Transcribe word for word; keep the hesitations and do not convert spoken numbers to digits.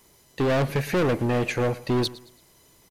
The amphiphilic nature of these